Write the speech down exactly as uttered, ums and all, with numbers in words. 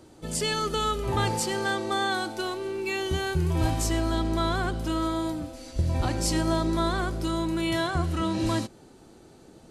Açıldım açılamadım gülüm, açılamadım, açılamadım yavrum.